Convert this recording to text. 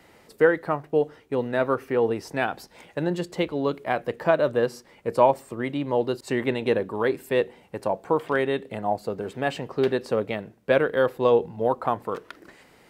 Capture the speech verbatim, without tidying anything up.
It's very comfortable. You'll never feel these snaps. And then just take a look at the cut of this. It's all three D molded, so you're going to get a great fit. It's all perforated, and also there's mesh included. So again, better airflow, more comfort.